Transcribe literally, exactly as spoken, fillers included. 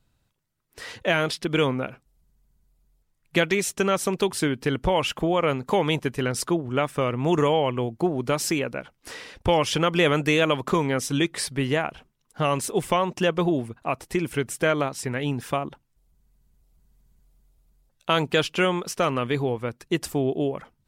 Ernst Brunner. Gardisterna som togs ut till parskåren kom inte till en skola för moral och goda seder. Parserna blev en del av kungens lyxbegär, hans ofantliga behov att tillfredsställa sina infall. Ankarström stannar vid hovet i två år.